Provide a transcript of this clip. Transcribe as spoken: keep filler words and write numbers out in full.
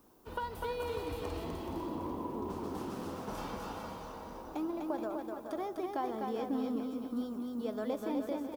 En el Ecuador, tres de cada diez niños y adolescentes